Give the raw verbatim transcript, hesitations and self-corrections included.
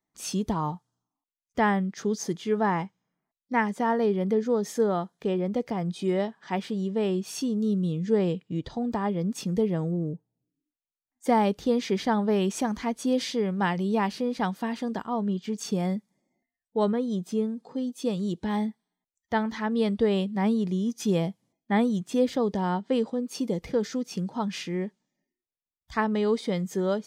祈祷，但除此之外，纳迦类人的若瑟给人的感觉还是一位细腻敏锐与通达人情的人物。在天使尚未向他揭示玛利亚身上发生的奥秘之前，我们已经窥见一斑。当他面对难以理解、难以接受的未婚妻的特殊情况时，他没有选择